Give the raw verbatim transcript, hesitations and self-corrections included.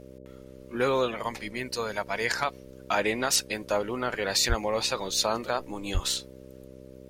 Luego del rompimiento de la pareja, Arenas entabló una relación amorosa con Sandra Muñoz.